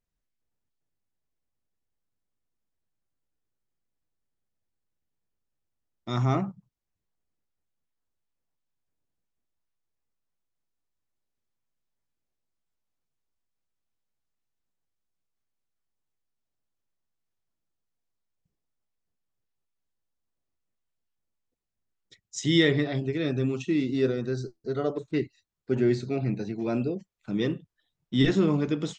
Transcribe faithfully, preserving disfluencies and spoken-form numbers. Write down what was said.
Ajá. Sí, hay, gen- hay gente que le vende mucho y, y de repente es, es raro porque pues yo he visto como gente así jugando también. Y eso, son gente pues